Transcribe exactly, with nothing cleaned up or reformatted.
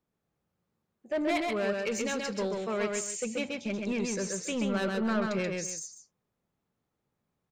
The network is notable for its significant use of steam locomotives.